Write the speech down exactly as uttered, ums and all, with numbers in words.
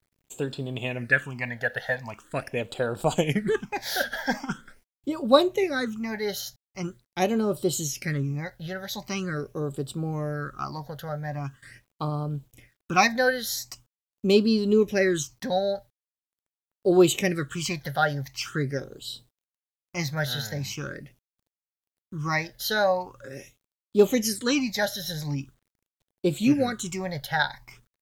thirteen in hand, I'm definitely going to get the hit. I'm like, fuck, they have Terrifying. Yeah, one thing I've noticed, and I don't know if this is kind of a universal thing or, or if it's more uh, local to our meta, um, but I've noticed maybe the newer players don't always kind of appreciate the value of triggers as much mm. as they should. Right? So, you know, for instance, Lady Justice's Leap. If you mm-hmm. want to do an attack